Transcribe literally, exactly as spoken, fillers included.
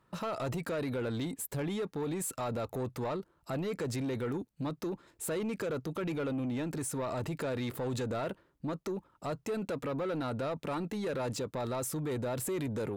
ಸಹ ಅಧಿಕಾರಿಗಳಲ್ಲಿ ಸ್ಥಳೀಯ ಪೊಲೀಸ್ ಆದ ಕೋತ್ವಾಲ್, ಅನೇಕ ಜಿಲ್ಲೆಗಳು ಮತ್ತು ಸೈನಿಕರ ತುಕಡಿಗಳನ್ನು ನಿಯಂತ್ರಿಸುವ ಅಧಿಕಾರಿ ಫೌಜದಾರ್ ಮತ್ತು ಅತ್ಯಂತ ಪ್ರಬಲನಾದ ಪ್ರಾಂತೀಯ ರಾಜ್ಯಪಾಲ ಸುಬೇದಾರ್ ಸೇರಿದ್ದರು.